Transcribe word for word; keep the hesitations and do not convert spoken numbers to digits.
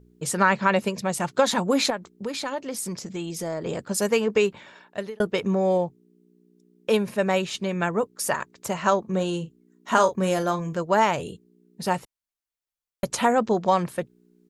And I kind of think to myself, gosh, I wish I'd wish I'd listened to these earlier, because I think it'd be a little bit more information in my rucksack to help me help me along the way. Because I think a terrible one for